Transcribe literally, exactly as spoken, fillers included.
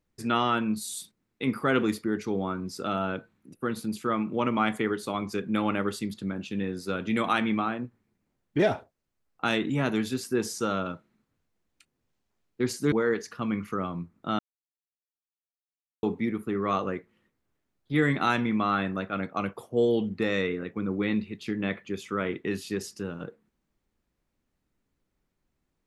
non incredibly spiritual ones. Uh, for instance, from one of my favorite songs that no one ever seems to mention is, uh, do you know I Me Mine? Yeah. I, yeah, there's just this, uh, there's, there's where it's coming from. Um, so beautifully wrought, like hearing I Me Mine, like on a, on a cold day, like when the wind hits your neck just right is just, uh,